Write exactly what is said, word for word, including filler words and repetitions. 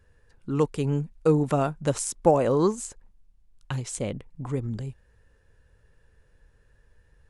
"Looking over the spoils," I said grimly.